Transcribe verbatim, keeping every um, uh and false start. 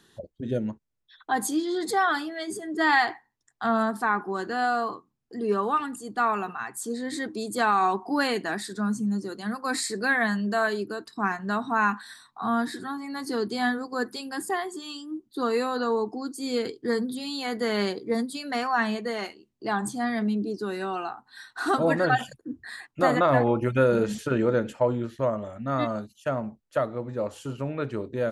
推荐吗？啊，其实是这样，因为现在呃法国的旅游旺季到了嘛，其实是比较贵的市中心的酒店。如果十个人的一个团的话，嗯、市中心的酒店如果订个三星左右的，我估计人均也得人均每晚也得两千人民币左右了，不哦，知道那是那大家。那我觉得嗯是有点超预算了。那像价格比较适中的酒店。